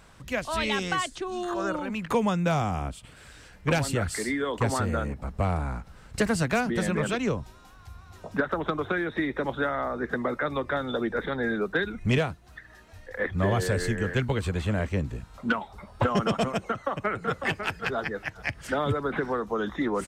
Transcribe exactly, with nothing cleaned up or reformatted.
¿Qué haces? Hola, Pachu. Hijo de remil, ¿cómo andás? Gracias. ¿Cómo andás, querido? ¿Cómo andás, papá? ¿Ya estás acá? Bien, ¿estás en bien. Rosario? Ya estamos en Rosario, sí. Estamos ya desembarcando acá en la habitación en el hotel. Mirá. Este... No vas a decir que hotel porque se te llena de gente. No, no, no, no, no, no. Gracias. No, yo pensé por, por el chivo.